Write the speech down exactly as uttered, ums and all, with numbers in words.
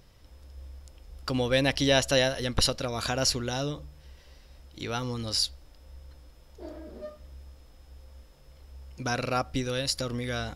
Como ven, aquí ya está, ya, ya empezó a trabajar a su lado. Y vámonos. Va rápido, eh, esta hormiga